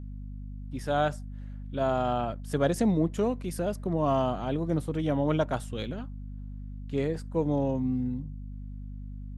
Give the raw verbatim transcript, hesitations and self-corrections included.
Quizás la, se parece mucho, quizás, como a, a algo que nosotros llamamos la cazuela, que es como... mm,